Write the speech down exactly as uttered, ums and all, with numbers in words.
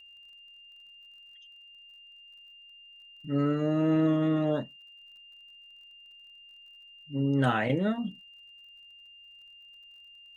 Mm, nein.